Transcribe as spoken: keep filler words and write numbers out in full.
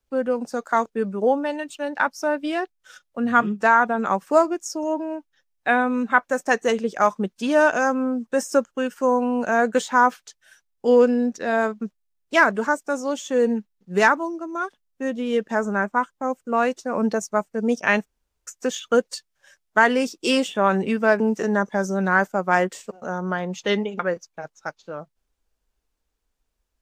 Ausbildung zur Kaufbüro Büromanagement absolviert und habe Mhm. da dann auch vorgezogen. Ähm, habe das tatsächlich auch mit dir ähm, bis zur Prüfung äh, geschafft. Und ähm, ja, du hast da so schön Werbung gemacht für die Personalfachkaufleute und das war für mich ein nächster Schritt, weil ich eh schon überwiegend in der Personalverwaltung äh, meinen ständigen Arbeitsplatz hatte.